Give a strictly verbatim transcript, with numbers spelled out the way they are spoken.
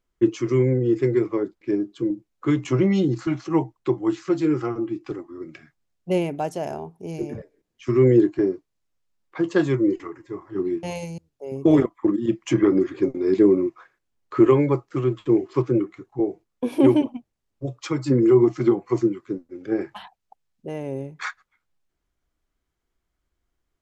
주름이 생겨서 이렇게 좀 그 주름이 있을수록 더 멋있어지는 사람도 있더라고요. 근데 네, 맞아요. 근데 예. 주름이 이렇게 팔자주름이라고 그러죠. 여기 네, 네, 코 네. 옆으로 입 주변으로 이렇게 내려오는 그런 것들은 좀 없었으면 좋겠고 요 목처짐 이런 것도 좀 없었으면 좋겠는데 네.